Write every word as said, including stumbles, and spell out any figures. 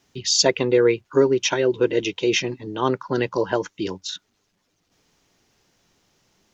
secondary, early childhood education and non-clinical health fields.